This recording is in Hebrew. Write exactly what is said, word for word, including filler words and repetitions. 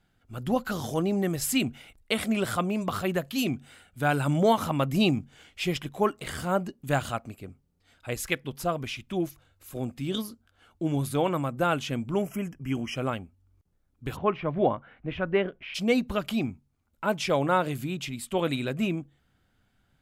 מדוע קרחונים נמסים, איך נלחמים בחיידקים, ועל המוח המדהים שיש לכל אחד ואחת מכם. ההסקט נוצר בשיתוף פרונטירס ומוזיאון המדע על שם בלומפילד בירושלים. בכל שבוע נשדר שני פרקים, עד שהעונה הרביעית של היסטוריה לילדים